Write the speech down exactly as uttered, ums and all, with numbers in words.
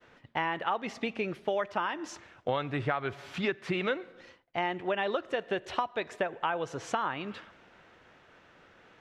And I'll be speaking four times. Und ich habe vier Themen. And when I looked at the topics that I was assigned,